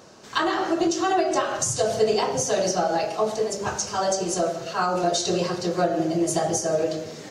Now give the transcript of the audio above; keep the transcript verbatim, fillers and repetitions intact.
And uh, we've been trying to adapt stuff for the episode as well, like often there's practicalities of how much do we have to run in this episode.